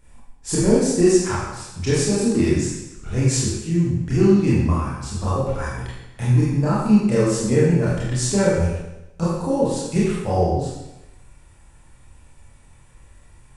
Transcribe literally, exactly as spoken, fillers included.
Suppose this house, just as it is, placed a few billion miles above a planet and with nothing else near enough to disturb it. Of course, it falls.